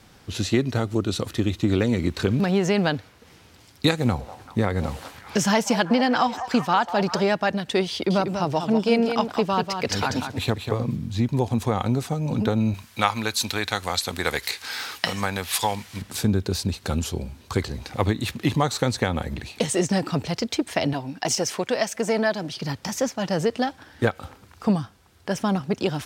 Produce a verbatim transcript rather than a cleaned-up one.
Es ist jeden Tag wurde es auf die richtige Länge getrimmt. Mal hier sehen wir. Ja, genau. Ja, genau. Das heißt, Sie hatten die dann auch privat, weil die Dreharbeiten natürlich über ein paar Wochen gehen, auch privat getragen? Ich habe hab sieben Wochen vorher angefangen und dann nach dem letzten Drehtag war es dann wieder weg. Weil meine Frau findet das nicht ganz so prickelnd. Aber ich, ich mag es ganz gerne eigentlich. Es ist eine komplette Typveränderung. Als ich das Foto erst gesehen habe, habe ich gedacht, das ist Walter Sittler? Ja. Guck mal, das war noch mit Ihrer